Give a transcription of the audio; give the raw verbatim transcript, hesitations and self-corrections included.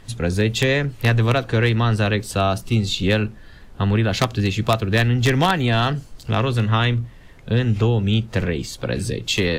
unsprezece. E adevărat că Ray Manzarek s-a stins și el, a murit la șaptezeci și patru de ani în Germania, la Rosenheim, în două mii treisprezece.